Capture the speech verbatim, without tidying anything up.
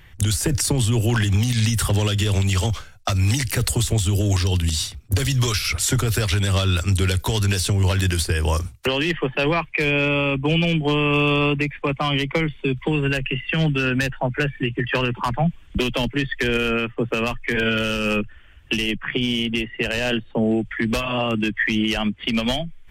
de sept cents euros les mille litres avant la guerre en Iran à mille quatre cents euros aujourd'hui. David Bosch, secrétaire général de la coordination rurale des Deux-Sèvres. Aujourd'hui, il faut savoir que bon nombre d'exploitants agricoles se posent la question de mettre en place les cultures de printemps. D'autant plus qu'il faut savoir que les prix des céréales sont au plus bas depuis un petit moment.